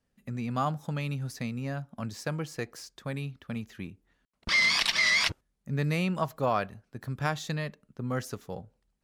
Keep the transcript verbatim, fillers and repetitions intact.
in the Imam Khomeini Hussainiya on December sixth, twenty twenty-three. In the name of God, the Compassionate, the Merciful.